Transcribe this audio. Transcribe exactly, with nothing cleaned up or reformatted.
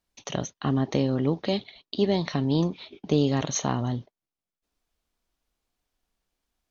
Amateo Luque y Benjamín de Igarzábal.